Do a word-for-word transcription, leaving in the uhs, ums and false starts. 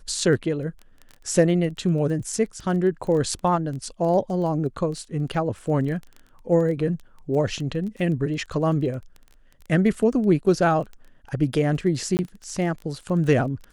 circular, sending it to more than six hundred correspondents all along the coast in California, Oregon, Washington, and British Columbia. And before the week was out, I began to receive samples from them